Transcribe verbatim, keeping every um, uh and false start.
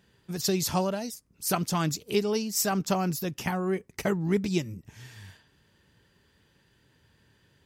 overseas holidays, sometimes Italy, sometimes the Car- Caribbean.